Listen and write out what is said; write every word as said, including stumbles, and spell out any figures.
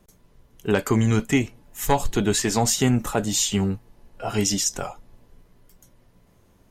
La communauté, forte de ses anciennes traditions, résista.